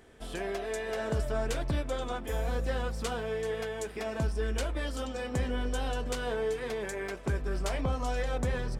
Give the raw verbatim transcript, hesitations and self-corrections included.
Расстарю тебя в объятиях своих. Я разделю безумный мир на двоих. Ты знай, малая, без